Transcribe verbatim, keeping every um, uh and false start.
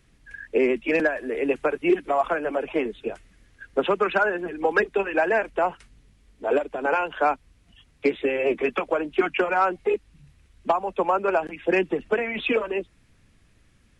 eh, tiene la, el expertise de trabajar en la emergencia. Nosotros ya desde el momento de la alerta, la alerta naranja, que se decretó cuarenta y ocho horas antes, vamos tomando las diferentes previsiones